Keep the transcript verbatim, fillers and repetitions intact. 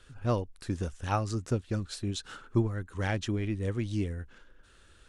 help to the thousands of youngsters who are graduated every year